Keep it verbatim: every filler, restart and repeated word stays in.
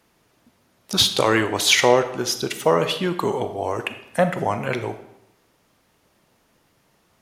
The story was shortlisted for a Hugo Award and won a Loeb.